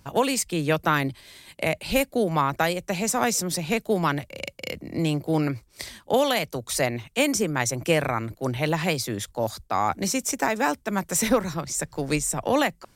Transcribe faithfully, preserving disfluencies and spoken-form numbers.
olisikin jotain hekumaa tai että he saisivat semmoisen hekuman niin kuin oletuksen ensimmäisen kerran, kun he läheisyys kohtaa, niin sit sitä ei välttämättä seuraavissa kuvissa olekaan.